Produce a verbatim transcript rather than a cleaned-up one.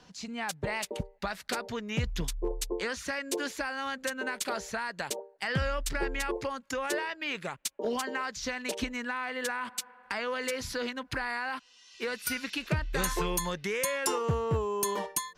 tinha black pra ficar bonito. Eu saindo do salão andando na calçada, ela olhou pra mim e apontou, olha amiga, o Ronaldo Giannichini lá, ele lá. Aí eu olhei sorrindo pra ela e eu tive que cantar. Eu sou modelo,